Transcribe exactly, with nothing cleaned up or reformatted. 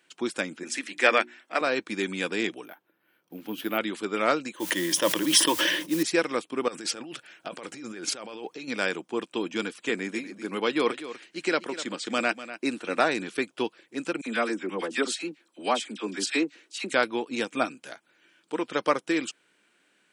respuesta intensificada a la epidemia de ébola. Un funcionario federal dijo que está previsto iniciar las pruebas de salud a partir del sábado en el aeropuerto John F. Kennedy de Nueva York y que la próxima semana entrará en efecto en terminales de Nueva Jersey, Washington D C, Chicago y Atlanta. Por otra parte, el